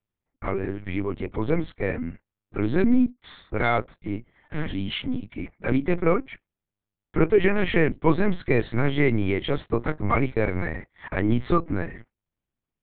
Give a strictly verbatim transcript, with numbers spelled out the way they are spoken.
ale v životě pozemském lze mít rád i hříšníky. A víte proč? Protože naše pozemské snažení je často tak malicherné a nicotné,